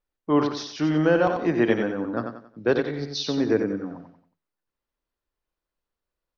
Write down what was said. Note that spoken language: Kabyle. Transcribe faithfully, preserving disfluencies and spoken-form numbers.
Ur tettum ara idrimen-nwen, balak ad tettum idrimen-nwen.